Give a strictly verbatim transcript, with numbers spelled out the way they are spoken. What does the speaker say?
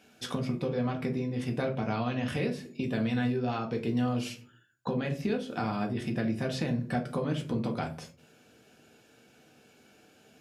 Es consultor de marketing digital para O N Ges y también ayuda a pequeños comercios a digitalizarse en catcommerce punto cat.